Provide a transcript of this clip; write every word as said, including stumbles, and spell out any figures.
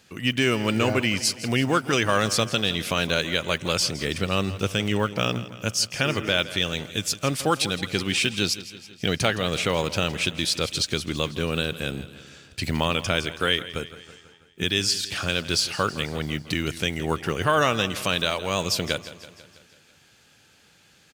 You do, and when yeah. nobody's, when you work really hard on something and you find out you got like less engagement on the thing you worked on, that's kind of a bad feeling. It's unfortunate because we should just, you know, we talk about it on the show all the time. We should do stuff just because we love doing it, and if you can monetize it, great. But it is kind of disheartening when you do a thing you worked really hard on and then you find out, well, this one got